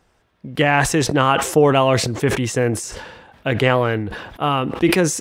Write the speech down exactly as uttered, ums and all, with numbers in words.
gas is not four dollars and fifty cents a gallon, um, because